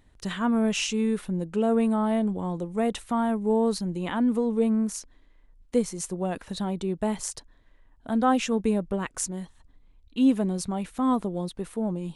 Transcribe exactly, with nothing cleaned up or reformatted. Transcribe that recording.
to hammer a shoe from the glowing iron while the red fire roars and the anvil rings. This is the work that I do best, and I shall be a blacksmith, even as my father was before me.